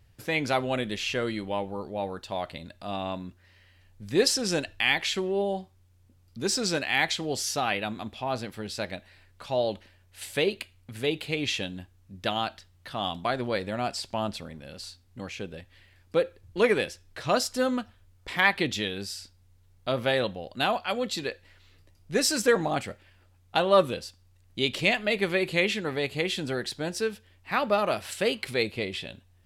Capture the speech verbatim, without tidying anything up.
Things I wanted to show you while we're while we're talking. Um, this is an actual this is an actual site. I'm, I'm pausing for a second. Called fake vacation dot com. By the way, they're not sponsoring this, nor should they. But look at this. Custom packages available. Now, I want you to... This is their mantra. I love this. You can't make a vacation or vacations are expensive? How about a fake vacation?